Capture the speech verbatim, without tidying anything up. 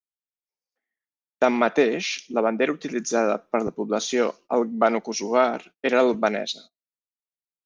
Tanmateix, la bandera utilitzada per la població albanokosovar era l'albanesa.